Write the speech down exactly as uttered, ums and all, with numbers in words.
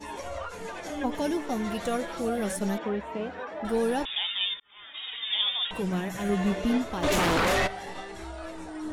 সকলো সংগীতৰ সুৰ ৰচনা কৰিছে গৌৰৱ কুমাৰ আৰু বিপিন পাল।